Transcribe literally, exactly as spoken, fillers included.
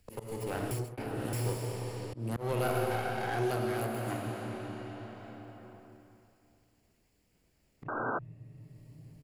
ولا علم